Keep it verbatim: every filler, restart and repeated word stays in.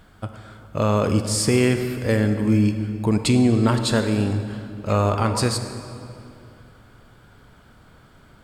uh, it's safe, and we continue nurturing uh, ancestral